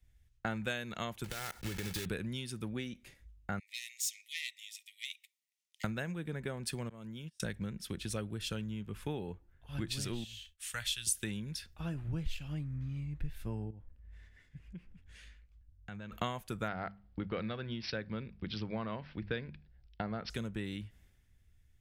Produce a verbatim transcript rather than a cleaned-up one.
And then after that, we're going to do a bit of news of the week, and then some weird news of the week. And then we're going to go on to one of our new segments, which is I Wish I Knew Before, I which wish. is all Freshers themed. I wish I knew before. And then after that, we've got another new segment, which is a one-off, we think, and that's going to be